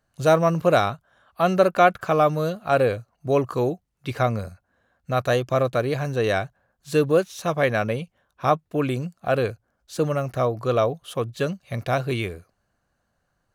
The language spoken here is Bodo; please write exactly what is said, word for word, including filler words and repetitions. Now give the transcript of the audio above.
जार्मानफोरा आन्डारकाट खालामो आरो बलखौ दिखाङो, नाथाय भारतारि हान्जाया जोबोद साफायनानै हाफ बलिं आरो सोमोनांथाव गोलाव शट्सजों हेंथा होयो।